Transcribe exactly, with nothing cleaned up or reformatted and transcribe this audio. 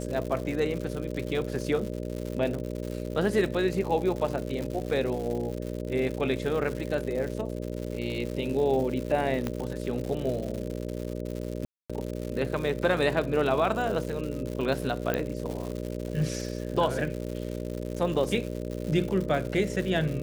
A partir de ahí empezó mi pequeña obsesión. Bueno, no sé si le puedes decir hobby o pasatiempo, pero eh, colecciono réplicas de Airsoft. Eh, tengo ahorita en posesión como... Déjame, espérame, déjame, miro la barda. Las tengo colgadas en la pared y son doce. Son doce. ¿Qué? Disculpa, ¿qué serían